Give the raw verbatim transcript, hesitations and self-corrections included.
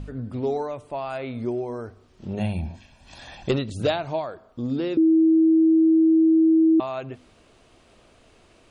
glorify your name. And it's that heart, live God